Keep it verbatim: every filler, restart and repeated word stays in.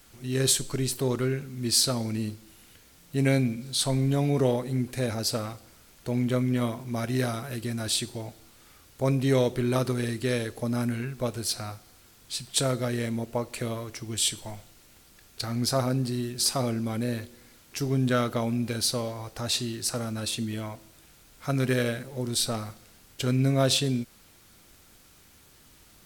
예수 그리스도를 믿사오니 이는 성령으로 잉태하사 동정녀 마리아에게 나시고 본디오 빌라도에게 고난을 받으사 십자가에 못 박혀 죽으시고 장사한 지 사흘 만에 죽은 자 가운데서 다시 살아나시며 하늘에 오르사 전능하신